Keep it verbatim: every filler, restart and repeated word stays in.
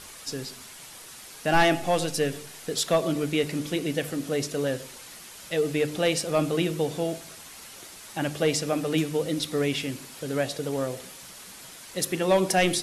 then I am positive that Scotland would be a completely different place to live. It would be a place of unbelievable hope and a place of unbelievable inspiration for the rest of the world. It's been a long time